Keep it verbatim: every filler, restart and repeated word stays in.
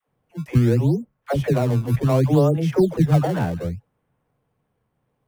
inteiro, para chegar no final do ano e encher o cu de rabanada.